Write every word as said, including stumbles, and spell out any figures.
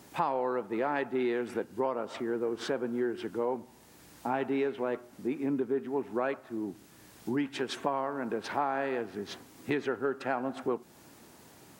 power of the ideas that brought us here those seven years ago. Ideas like the individual's right to reach as far and as high as his, his or her talents will